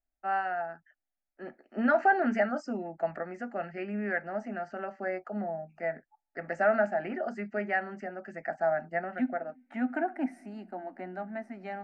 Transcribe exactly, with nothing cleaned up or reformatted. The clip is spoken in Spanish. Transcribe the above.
Ah, n- no fue anunciando su compromiso con Hailey Bieber, ¿no? Sino solo fue como que, que empezaron a salir, o sí fue ya anunciando que se casaban, ya no Yo, recuerdo. yo creo que sí, como que en dos meses ya